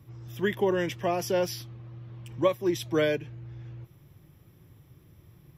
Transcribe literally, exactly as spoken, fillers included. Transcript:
three quarter inch process, roughly spread.